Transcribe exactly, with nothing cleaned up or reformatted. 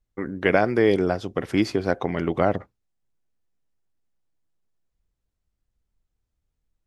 grande la superficie, o sea, como el lugar.